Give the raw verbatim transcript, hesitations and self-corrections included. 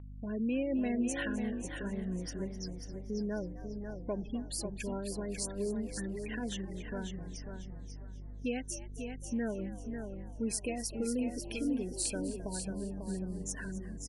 Why mere men's hands flame those lips, who know, from heaps of dry waste wind and casual brands. Yet, yet, knowing, we scarce believe it kindled so by the men's hands.